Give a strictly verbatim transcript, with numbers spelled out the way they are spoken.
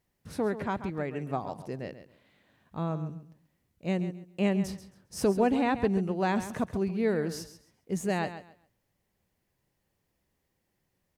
sort of copyright involved in it. Um, and, and so what happened in the last couple of years is that